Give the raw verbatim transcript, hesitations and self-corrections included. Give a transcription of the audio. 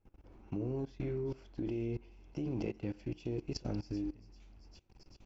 Most youths today think that their future is uncertain.